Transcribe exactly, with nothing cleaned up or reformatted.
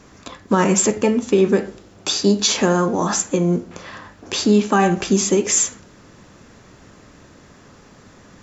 My second favorite teacher was in P five and P six.